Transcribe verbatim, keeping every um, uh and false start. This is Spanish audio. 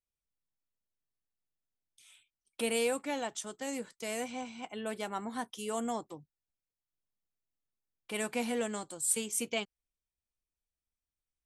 Creo que el achote de ustedes es, lo llamamos aquí onoto. Creo que es el onoto. Sí, sí tengo.